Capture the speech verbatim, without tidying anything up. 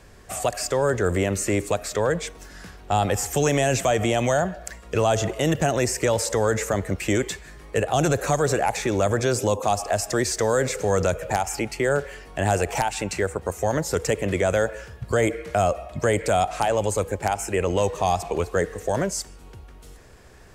Flex Storage, or V M C Flex Storage. Um, it's fully managed by VMware. It allows you to independently scale storage from compute. It, under the covers, it actually leverages low-cost S three storage for the capacity tier and has a caching tier for performance. So taken together, great, uh, great uh, high levels of capacity at a low cost, but with great performance.